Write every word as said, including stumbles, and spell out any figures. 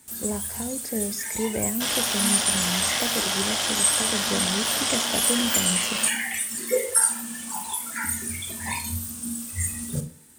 La Coulter scrive anche come intervista per diverse testate giornalistiche statunitensi.